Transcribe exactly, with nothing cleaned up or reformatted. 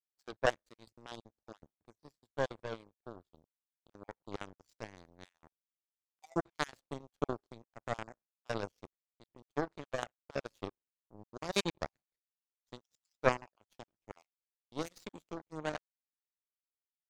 So back to his main point, because this is very, very important in what we understand now. Paul has been talking about fellowship. He's been talking about fellowship way back since the start of chapter eight. Yes, he was talking about